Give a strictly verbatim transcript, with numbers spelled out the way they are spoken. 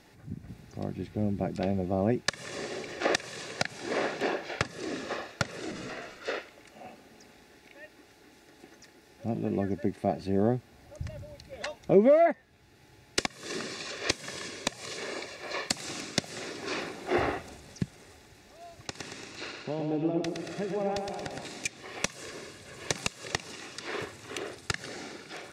Barge is going back down the valley. That looked like a big fat zero. Over! Well, middle, take one out.